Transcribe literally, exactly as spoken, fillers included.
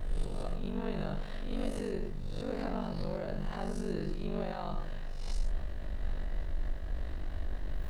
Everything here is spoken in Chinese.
呃，因为呢，因为是就会看到很多人，他就是因为要